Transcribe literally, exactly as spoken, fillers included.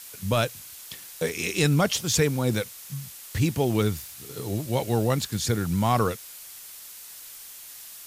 But in much the same way that people with what were once considered moderate